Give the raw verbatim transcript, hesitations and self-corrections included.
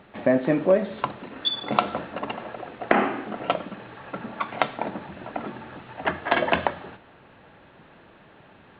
Fence in place.